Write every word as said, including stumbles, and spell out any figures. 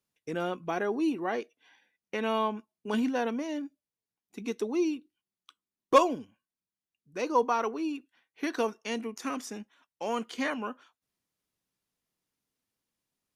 and uh, buy their weed, right? And um, when he let them in to get the weed, boom, they go buy the weed. Here comes Andrew Thompson on camera